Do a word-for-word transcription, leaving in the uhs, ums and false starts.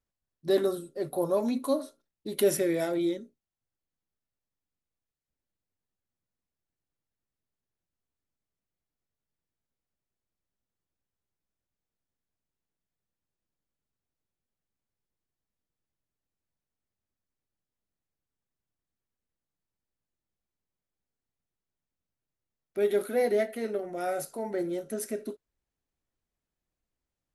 de los económicos y que se vea bien. Pues yo creería que lo más conveniente es que tú